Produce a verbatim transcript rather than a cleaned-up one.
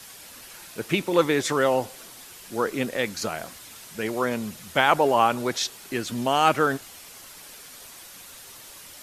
The people of Israel were in exile. They were in Babylon, which is modern